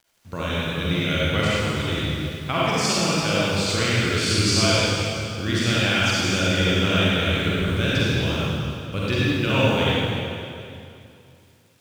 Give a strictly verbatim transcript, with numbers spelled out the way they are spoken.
Brian Medina, question for you. How can someone tell a stranger is suicidal? The reason I ask is that the other night I could have prevented one, but didn't know I